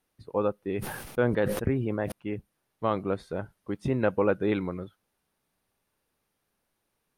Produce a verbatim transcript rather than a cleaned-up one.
oodati Pöngelt Riihimäki vanglasse, kuid sinna pole ta ilmunud.